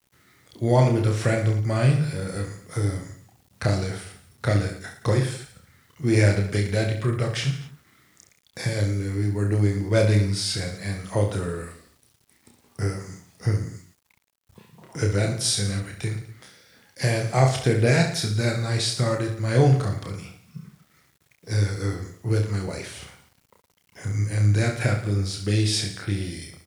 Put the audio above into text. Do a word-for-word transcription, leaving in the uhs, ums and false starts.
one with a friend of mine, uh, uh, Caliph, Caliph Koif. We had a Big Daddy production, and we were doing weddings and, and other um, um, events and everything. And after that, then I started my own company uh, uh, with my wife. And, and that happens basically